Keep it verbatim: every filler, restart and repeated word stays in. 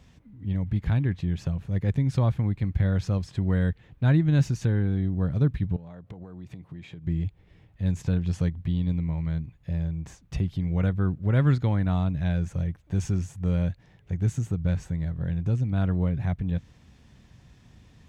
you know, be kinder to yourself. Like, I think so often we compare ourselves to where, not even necessarily where other people are, but where we think we should be, instead of just like being in the moment and taking whatever, whatever's going on as like, this is the, like, this is the best thing ever. And it doesn't matter what happened yet.